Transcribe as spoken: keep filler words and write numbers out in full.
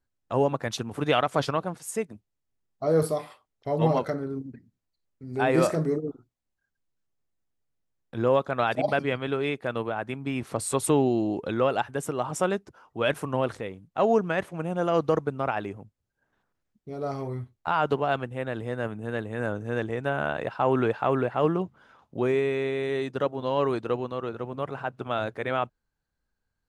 هو ما كانش المفروض يعرفها عشان هو كان في السجن. ايوه صح، فهم هما كان ال- الانجليز ايوه، كان بيقولوا. اللي هو كانوا قاعدين بقى صح. بيعملوا ايه، كانوا قاعدين بيفصصوا اللي هو الاحداث اللي حصلت، وعرفوا ان هو الخاين. اول ما عرفوا من هنا لقوا ضرب النار عليهم. يا لهوي. قعدوا بقى من هنا لهنا، من هنا لهنا، من هنا لهنا، يحاولوا يحاولوا يحاولوا، ويضربوا نار ويضربوا نار ويضربوا نار لحد ما كريم عبد